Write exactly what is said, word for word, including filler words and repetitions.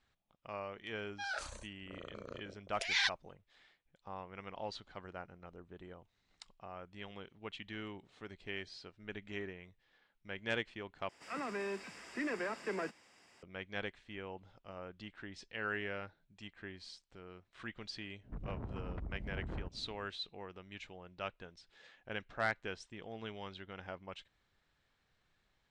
uh, is the is inductive coupling, um, and I'm going to also cover that in another video. Uh, the only what you do for the case of mitigating magnetic field coupling, the magnetic field uh, decrease area, decrease the frequency of the magnetic field source or the mutual inductance, and in practice the only ones you're going to have much